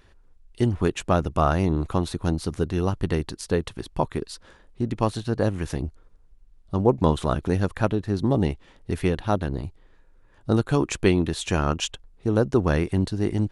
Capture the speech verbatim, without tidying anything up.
in which, by the by, in consequence of the dilapidated state of his pockets, he deposited everything, and would most likely have carried his money if he had had any, and the coach being discharged, he led the way into the inn